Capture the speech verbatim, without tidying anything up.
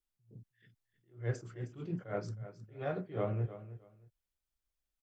E o resto feito tudo em casa, casa. Não tem nada pior, né?